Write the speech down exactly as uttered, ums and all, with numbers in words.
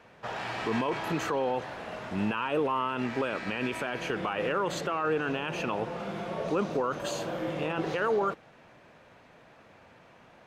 Remote control nylon blimp manufactured by Aerostar International, Blimpworks, and Airworks.